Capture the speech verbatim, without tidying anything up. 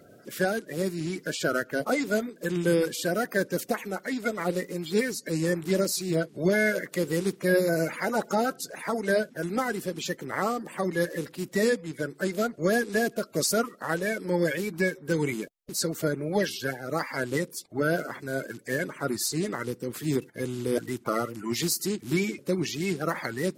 هذه الشراكة. أيضا الشراكة تفتحنا أيضا على إنجاز أيام دراسية وكذلك حلقات حول المعرفة بشكل عام، حول الكتاب إذن أيضا، ولا تقتصر على مواعيد دورية. سوف نوجه رحلات واحنا الآن حريصين على توفير الإطار اللوجستي لتوجيه رحلات